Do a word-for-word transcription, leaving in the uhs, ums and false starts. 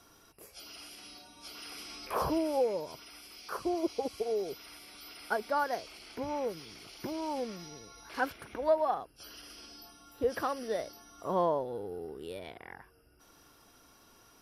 Cool. Cool. I got it. Boom. Boom. Have to blow up. Here comes it. Oh, yeah.